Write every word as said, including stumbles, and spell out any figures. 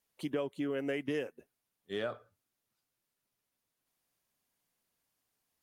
Kidoku, and they did. Yep.